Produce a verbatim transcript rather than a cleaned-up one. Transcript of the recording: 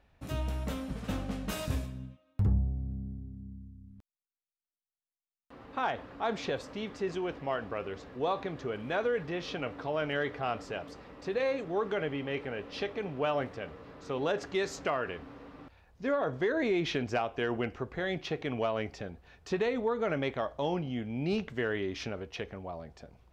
Hi, I'm Chef Steve Tizzle with Martin Brothers. Welcome to another edition of Culinary Concepts. Today we're going to be making a chicken Wellington, so let's get started. There are variations out there when preparing chicken Wellington. Today we're going to make our own unique variation of a chicken Wellington.